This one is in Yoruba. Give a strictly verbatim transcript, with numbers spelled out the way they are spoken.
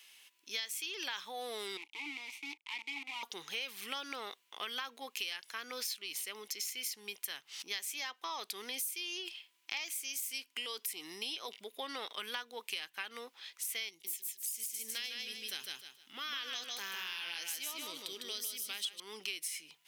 Yasi la home Nsi Adewakun have lọ́nà Ọlágòkè Akano Street seventy-six meter. Yasi apá ọ̀tún ní sí L C C Clothing ní òpópónà Ọlágòkè Akano sixty-nine meter. Máa lọ tààrà sí ọ̀nà tó lọ sí Bashorun Gate.